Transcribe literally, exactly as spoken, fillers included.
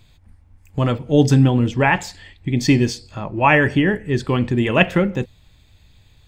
one of Olds and Milner's rats. You can see this uh, wire here is going to the electrode that